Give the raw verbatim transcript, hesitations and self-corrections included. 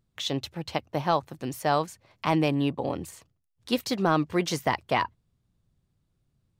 to protect the health of themselves and their newborns. Gifted Mum bridges that gap.